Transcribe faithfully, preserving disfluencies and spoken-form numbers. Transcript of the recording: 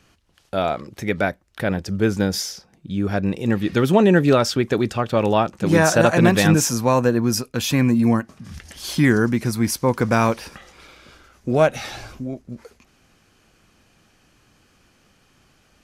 um, to get back kind of to business, you had an interview. There was one interview last week that we talked about a lot that yeah, we'd set up I in advance. Yeah, I mentioned this as well, that it was a shame that you weren't here because we spoke about what... W-